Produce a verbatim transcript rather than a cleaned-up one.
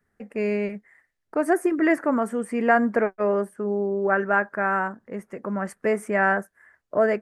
que cosas simples como su cilantro, su albahaca, este, como especias, o de